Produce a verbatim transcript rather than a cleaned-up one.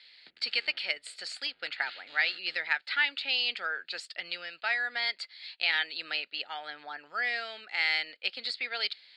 to get the kids to sleep when traveling, right? You either have time change or just a new environment, and you might be all in one room, and it can just be really